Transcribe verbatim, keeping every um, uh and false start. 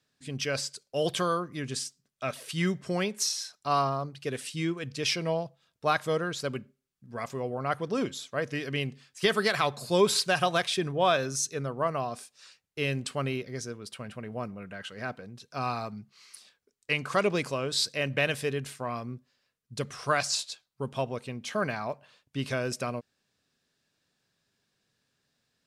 You can just alter, you know, just a few points um, to get a few additional black voters. That would, Raphael Warnock would lose, right? The, I mean, can't forget how close that election was in the runoff in twenty, I guess it was twenty twenty-one when it actually happened. Um, incredibly close, and benefited from depressed Republican turnout because Donald